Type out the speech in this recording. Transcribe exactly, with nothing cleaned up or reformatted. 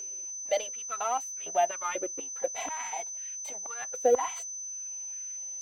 Many people asked me whether I would be prepared to work for less.